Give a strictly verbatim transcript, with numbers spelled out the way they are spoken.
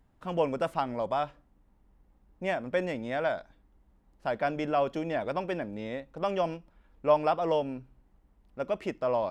ข้างบนก็จะฟังเราปะเนี่ยมันเป็นอย่างนี้แหละสายการบินเราจูเนียร์ก็ต้องเป็นอย่างนี้ก็ต้องยอมรองรับอารมณ์แล้วก็ผิดตลอด